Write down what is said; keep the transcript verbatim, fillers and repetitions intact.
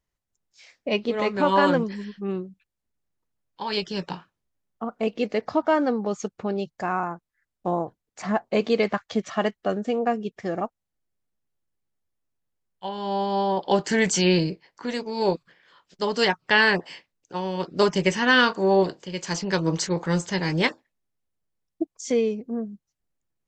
애기들 그러면, 커가는, 모- 음, 어, 얘기해봐. 어, 애기들 커가는 모습 보니까, 어, 자, 애기를 낳길 잘했다는 생각이 들어. 어, 어, 들지. 그리고 너도 약간, 어, 너 되게 사랑하고 되게 자신감 넘치고 그런 스타일 아니야? 그치, 음.